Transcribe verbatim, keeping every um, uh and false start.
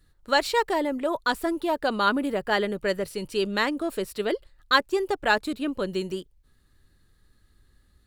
వర్షాకాలంలో అసంఖ్యాక మామిడి రకాలను ప్రదర్శించే మ్యాంగో ఫెస్టివల్ అత్యంత ప్రాచుర్యం పొందింది.